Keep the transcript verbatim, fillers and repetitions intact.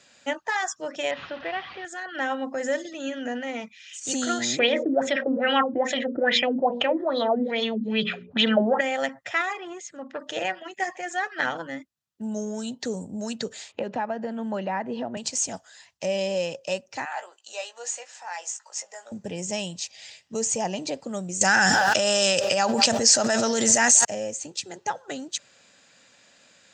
Tentasse, porque é super artesanal, uma coisa linda, né. E Sim. crochê, se você for ver uma peça de crochê, um qualquer mulher meio de de moda, ela é caríssima, porque é muito artesanal, né. Muito, muito. Eu estava dando uma olhada e realmente, assim, ó, é é caro. E aí você faz você dando um presente, você além de economizar, é é algo que a pessoa vai valorizar, eh, sentimentalmente.